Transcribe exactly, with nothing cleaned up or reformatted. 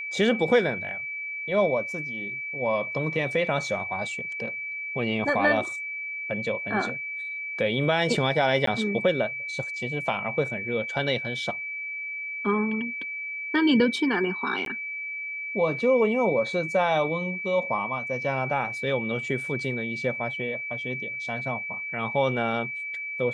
其实不会冷的呀，因为我自己我冬天非常喜欢滑雪，对，我已经那那滑了很很久很久。嗯，对，一般情你况下来讲是不嗯会冷的，是其实反而会很热，穿的也很少。哦，那你都去哪里滑呀？我就因为我是在温哥华嘛，在加拿大，所以我们都去附近的一些滑雪滑雪点山上滑。然后呢，